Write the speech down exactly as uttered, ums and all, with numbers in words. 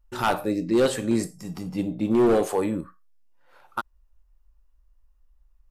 heart, they, they just released the, the, the new one for you.